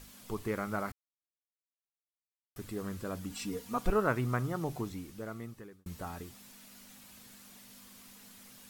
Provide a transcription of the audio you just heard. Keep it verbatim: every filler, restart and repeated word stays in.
poter andare a effettivamente la B C E. Ma per ora rimaniamo così, veramente elementari.